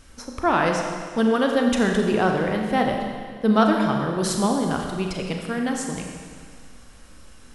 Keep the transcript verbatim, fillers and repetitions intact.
Surprise when one of them turned to the other and fed it. The mother hummer was small enough to be taken for a nestling.